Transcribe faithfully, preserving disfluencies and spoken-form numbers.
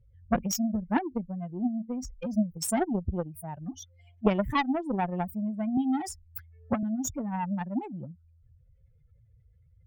porque es importante poner límites, es necesario priorizarnos y alejarnos de las relaciones dañinas cuando nos queda más remedio.